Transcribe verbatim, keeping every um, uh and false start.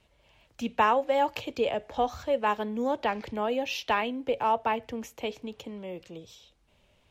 Die Bauwerke der Epoche waren nur dank neuer Steinbearbeitungstechniken möglich.